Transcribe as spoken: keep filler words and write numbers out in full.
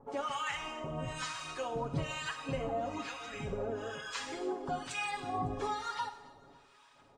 cho em cầu tre lắc lẻo đôi bờ đừng cầu tre một quá